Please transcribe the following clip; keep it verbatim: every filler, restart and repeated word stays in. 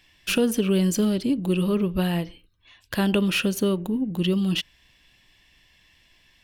Omushozi rwenzori guriho orubaare kandi omushozi ogu guri omu